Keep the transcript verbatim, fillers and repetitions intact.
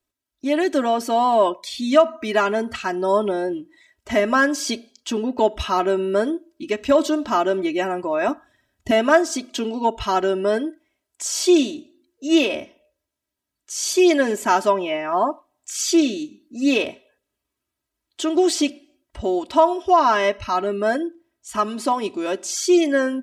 예를 들어서 기업이라는 단어는 대만식 중국어 발음은 이게 표준 발음 얘기하는 거예요. 대만식 중국어 발음은 치, 예. 치는 사성이에요. 치, 예. 중국식 보통화의 발음은 삼성이고요. 치는